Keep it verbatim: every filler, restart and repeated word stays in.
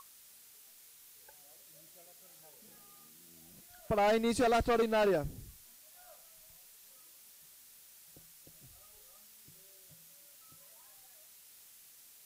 Para início aleatório na área.